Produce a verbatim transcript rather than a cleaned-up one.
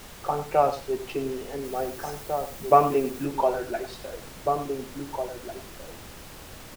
contrast with chimney and my contrast with bumbling blue-collared lifestyle, bumbling blue-collared lifestyle.